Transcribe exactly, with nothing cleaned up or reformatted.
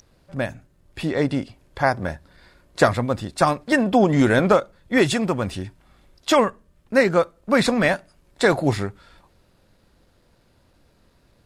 P A D Padman 讲什么问题？讲印度女人的月经的问题，就是那个卫生棉这个故事。